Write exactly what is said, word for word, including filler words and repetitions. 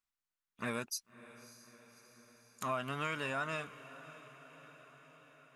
Evet. Aynen öyle yani.